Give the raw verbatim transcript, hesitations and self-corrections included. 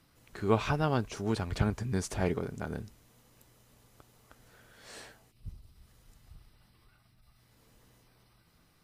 그거 하나만 주구장창 듣는 스타일이거든 나는.